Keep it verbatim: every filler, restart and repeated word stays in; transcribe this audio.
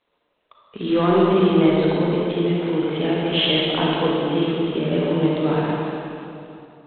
Ion Tirinescu deține funcția de șef al Poliției Rutiere Hunedoara.